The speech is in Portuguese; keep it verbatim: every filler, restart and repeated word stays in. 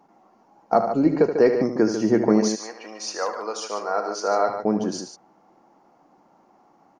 Aplica técnicas de reconhecimento inicial relacionadas à condição.